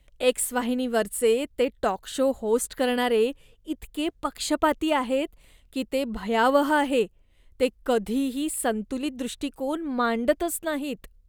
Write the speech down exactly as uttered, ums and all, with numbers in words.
X वाहिनीवरचे ते talk show host करणारे इतके पक्षपाती आहेत की ते भयावह आहे. ते कधीही संतुलित दृष्टीकोन मांडतच नाहीत.